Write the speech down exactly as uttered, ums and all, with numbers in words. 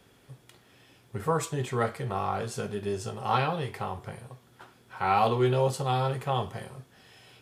We first need to recognize that it is an ionic compound. How do we know it's an ionic compound?